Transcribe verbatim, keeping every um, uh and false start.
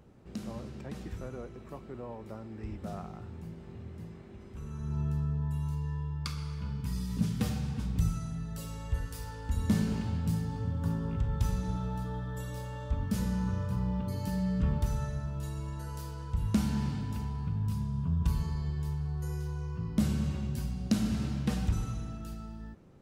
I'll take you further at the Crocodile Dundee Bar.